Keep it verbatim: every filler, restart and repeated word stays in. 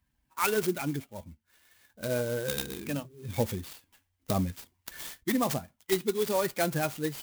Alle sind angesprochen. Äh, genau. Hoffe ich damit. Wie dem auch sei. Ich begrüße euch ganz herzlich